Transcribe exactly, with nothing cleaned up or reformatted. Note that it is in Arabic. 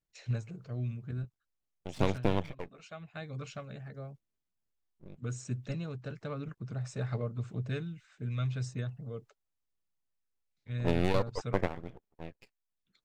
نازله تعوم وكده. مش عارف تعمل فما حاجة. اقدرش اعمل حاجه، ما اقدرش اعمل اي حاجه. بس التانية والتالتة بقى دول كنت رايح سياحة برضه في أوتيل في الممشى السياحي برضه. آه، هي أكبر حاجة فبصراحة عجبتك هناك؟